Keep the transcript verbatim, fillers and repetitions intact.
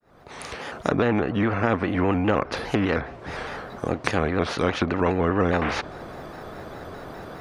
And then you have your nut here. Okay, that's actually the wrong way around.